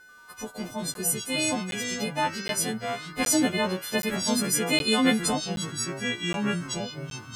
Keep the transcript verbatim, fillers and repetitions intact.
Pour comprendre ce que c'était, en plus du départ, personne personne n'a l'air de tout à fait comprendre ce que c'était, et en même temps,